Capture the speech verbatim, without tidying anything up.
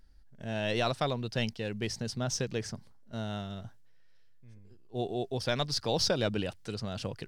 Uh, I alla fall om du tänker businessmässigt liksom. Uh, mm. och, och, och sen att du ska sälja biljetter och såna här saker.